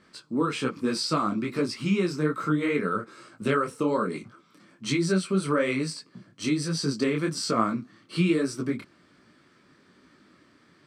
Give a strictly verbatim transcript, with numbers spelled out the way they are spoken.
worship this Son because he is their creator, their authority. Jesus was raised. Jesus is David's son. He is the beginning.